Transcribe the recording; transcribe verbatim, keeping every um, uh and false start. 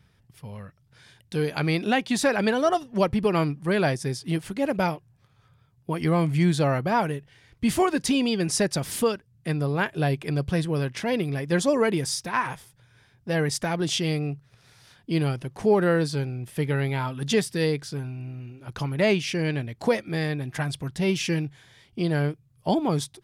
for doing. I mean, like you said, I mean, a lot of what people don't realize is you forget about what your own views are about it. Before the team even sets a foot in the la- like in the place where they're training, like there's already a staff. They're establishing, you know, the quarters and figuring out logistics and accommodation and equipment and transportation, you know, almost